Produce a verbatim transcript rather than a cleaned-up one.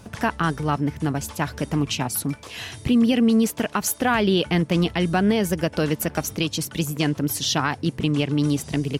О главных новостях к этому часу. Премьер-министр Австралии Энтони Альбанезе готовится ко встрече с президентом США и премьер-министром Великобритании